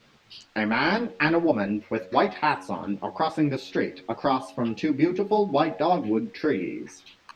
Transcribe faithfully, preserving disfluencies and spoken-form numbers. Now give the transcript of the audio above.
A man and a woman with white hats on are crossing the street across from two beautiful white dogwood trees.